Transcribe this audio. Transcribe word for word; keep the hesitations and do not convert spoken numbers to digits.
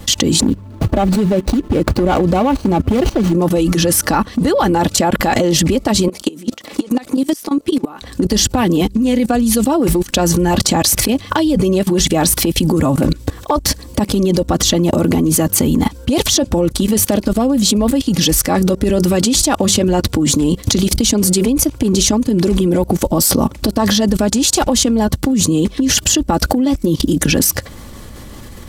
mężczyźni. Wprawdzie w ekipie, która udała się na pierwsze zimowe igrzyska, była narciarka Elżbieta Ziętkiewicz, jednak nie wystąpiła, gdyż panie nie rywalizowały wówczas w narciarstwie, a jedynie w łyżwiarstwie figurowym. Ot takie niedopatrzenie organizacyjne. Pierwsze Polki wystartowały w zimowych igrzyskach dopiero dwadzieścia osiem lat później, czyli w tysiąc dziewięćset pięćdziesiątym drugim roku w Oslo. To także dwadzieścia osiem lat później niż w przypadku letnich igrzysk.